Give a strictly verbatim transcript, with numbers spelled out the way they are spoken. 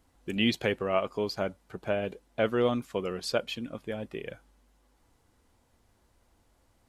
The newspaper articles had prepared everyone for the reception of the idea.